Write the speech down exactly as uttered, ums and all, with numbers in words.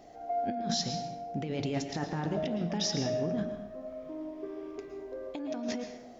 No sé, deberías tratar de preguntárselo al Buda. Entonces